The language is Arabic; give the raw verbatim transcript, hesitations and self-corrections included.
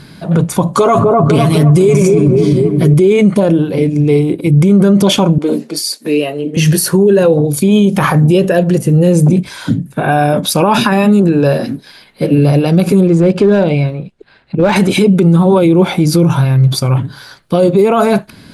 بتفكرك يعني قد ايه قد ايه انت ال- ال- الدين ده انتشر ب- بس يعني مش بسهولة، وفي تحديات قابلت الناس دي. فبصراحة يعني ال ال الأماكن اللي زي كده يعني الواحد يحب إن هو يروح يزورها يعني بصراحة. طيب إيه رأيك